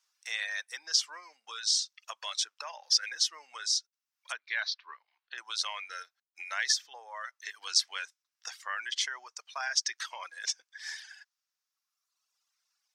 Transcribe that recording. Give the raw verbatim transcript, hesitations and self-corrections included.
And in this room was a bunch of dolls. And this room was a guest room. It was on the nice floor. It was with the furniture with the plastic on it.